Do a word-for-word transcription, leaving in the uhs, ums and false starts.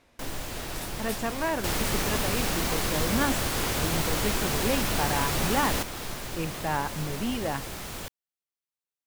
Para charlar de qué se trata esto, porque además hay un proyecto de ley para anular esta medida